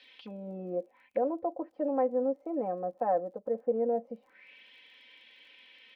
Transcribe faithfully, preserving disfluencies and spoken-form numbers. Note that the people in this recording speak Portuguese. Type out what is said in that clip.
assistir. Eu não tô curtindo mais ir no cinema, sabe? Eu tô preferindo assistir